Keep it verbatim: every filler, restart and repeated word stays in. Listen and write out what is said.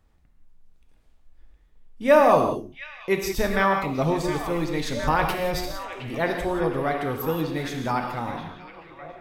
Yo, it's Tim Malcolm, the host of the Phillies Nation podcast and the editorial director of Phillies Nation dot com.